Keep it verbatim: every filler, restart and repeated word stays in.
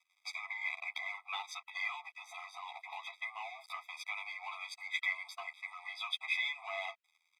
It's going to be a, a game of mass appeal because there's a lot of logic involved. I think it's going to be one of those niche games like Finger Misos Machine where